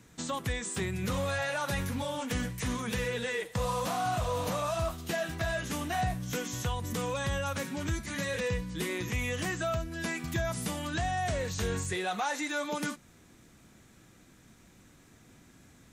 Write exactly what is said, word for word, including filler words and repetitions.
Chanter c'est Noël avec mon ukulélé. Oh oh oh oh, quelle belle journée. Je chante Noël avec mon ukulélé. Les rires résonnent, les cœurs sont légers. C'est la magie de mon ukulélé.